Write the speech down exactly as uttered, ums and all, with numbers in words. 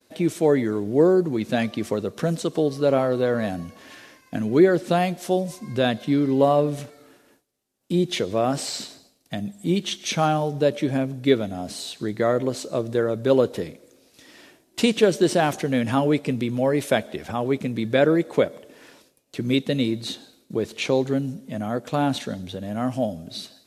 Thank you for your word. We thank you for the principles that are therein. And we are thankful that you love each of us and each child that you have given us, regardless of their ability. Teach us this afternoon how we can be more effective, how we can be better equipped to meet the needs with children in our classrooms and in our homes.